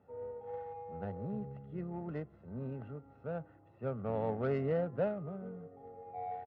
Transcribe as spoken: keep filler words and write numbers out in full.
На нитке улиц нижутся все новые дома.